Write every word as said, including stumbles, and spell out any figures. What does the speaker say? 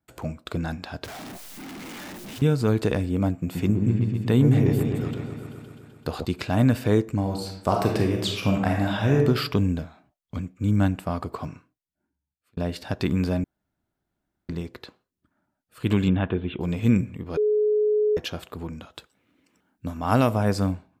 Punkt genannt hatte. Hier sollte er jemanden finden, der ihm helfen würde. Doch die kleine Feldmaus wartete jetzt schon eine halbe Stunde und niemand war gekommen. Vielleicht hatte ihn sein gelegt. Fridolin hatte sich ohnehin über die Bereitschaft gewundert. Normalerweise